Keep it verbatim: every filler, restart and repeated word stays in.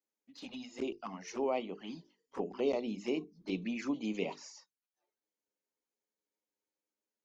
Utilisé en joaillerie pour réaliser des bijoux divers.